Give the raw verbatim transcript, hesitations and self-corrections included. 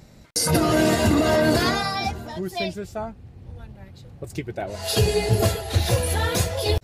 Who sings this song? One Direction. Let's keep it that way.